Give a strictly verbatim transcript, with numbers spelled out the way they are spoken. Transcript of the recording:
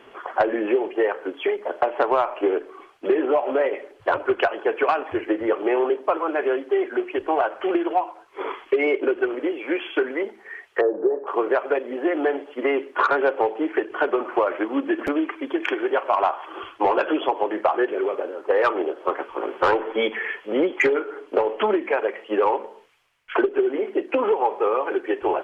allusion Pierre tout de suite, à savoir que désormais, c'est un peu caricatural ce que je vais dire, mais on n'est pas loin de la vérité, le piéton a tous les droits. Et l'automobiliste juste celui d'être verbalisé, même s'il est très attentif et de très bonne foi. Je vais vous, je vais vous expliquer ce que je veux dire par là. Bon, on a tous entendu parler de la loi Badinter, mille neuf cent quatre-vingt-cinq, qui dit que dans tous les cas d'accident, l'automobiliste est toujours en tort et le piéton a